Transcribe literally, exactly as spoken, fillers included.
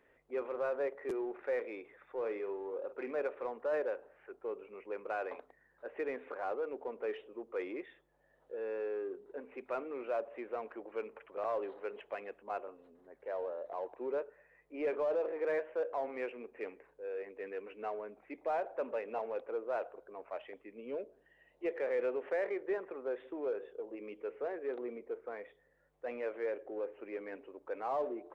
E a verdade é que o ferry foi o, a primeira fronteira, se todos nos lembrarem, a ser encerrada no contexto do país. Uh, antecipamos-nos à decisão que o Governo de Portugal e o Governo de Espanha tomaram naquela altura e agora regressa ao mesmo tempo. Uh, entendemos não antecipar, também não atrasar, porque não faz sentido nenhum. E a carreira do ferry, dentro das suas limitações, e as limitações têm a ver com o assoreamento do canal e